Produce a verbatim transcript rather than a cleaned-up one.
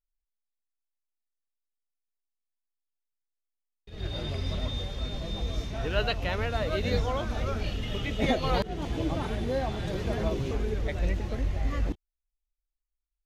এটা ক্যামেরা এদিকে করো, ওদিক থেকে করো, এক মিনিট করে।